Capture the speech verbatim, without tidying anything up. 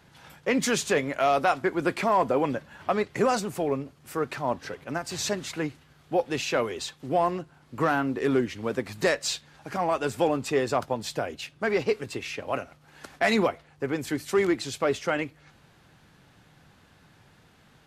Interesting, uh, that bit with the card, though, wasn't it? I mean, who hasn't fallen for a card trick? And that's essentially what this show is. One grand illusion, where the cadets are kind of like those volunteers up on stage. Maybe a hypnotist show, I don't know. Anyway, they've been through three weeks of space training.